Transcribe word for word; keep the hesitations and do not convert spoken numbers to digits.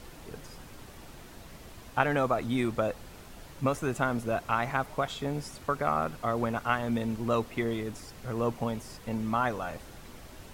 It's, I don't know about you, but most of the times that I have questions for God are when I am in low periods or low points in my life.